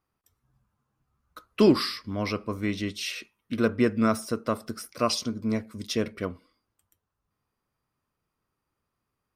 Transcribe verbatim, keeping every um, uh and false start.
"Któż może powiedzieć, ile biedny asceta w tych strasznych dniach wycierpiał?"